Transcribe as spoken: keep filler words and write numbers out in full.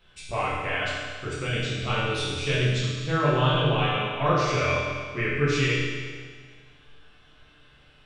podcast, for spending some time with us and shedding some Carolina light on our show. We appreciate